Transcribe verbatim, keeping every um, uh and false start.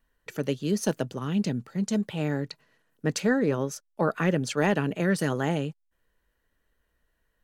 for the use of the blind and print impaired, materials or items read on Airs L A.